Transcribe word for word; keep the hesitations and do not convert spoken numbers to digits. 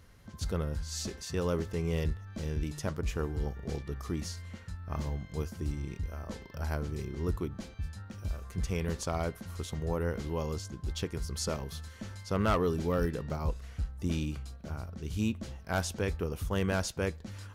it's gonna seal everything in, and the temperature will, will decrease um, with the uh, I have a liquid uh, container inside for some water, as well as the, the chickens themselves. So I'm not really worried about the uh, the heat aspect or the flame aspect.